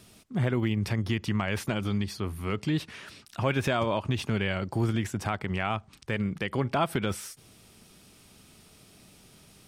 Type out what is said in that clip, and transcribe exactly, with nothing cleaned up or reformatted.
Halloween tangiert die meisten also nicht so wirklich. Heute ist ja aber auch nicht nur der gruseligste Tag im Jahr, denn der Grund dafür, dass